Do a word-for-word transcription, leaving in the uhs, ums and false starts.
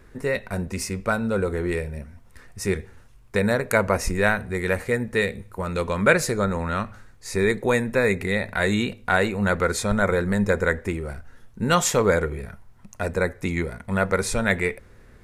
anticipando lo que viene. Es decir, tener capacidad de que la gente, cuando converse con uno, se dé cuenta de que ahí hay una persona realmente atractiva. No soberbia, atractiva. Una persona que